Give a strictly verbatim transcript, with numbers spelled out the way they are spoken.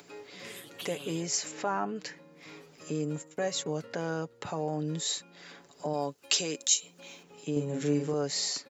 that is farmed in freshwater ponds or caged in rivers.